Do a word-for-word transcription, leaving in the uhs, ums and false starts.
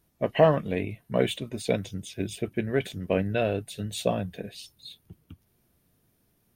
Apparently, most of the sentences have been written by nerds and scientists.